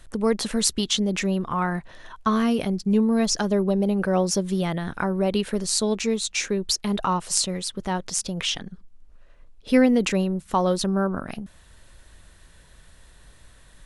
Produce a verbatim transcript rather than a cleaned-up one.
The words of her speech in the dream are, "I and numerous other women and girls of Vienna are ready for the soldiers, troops, and officers without distinction." Here in the dream follows a murmuring.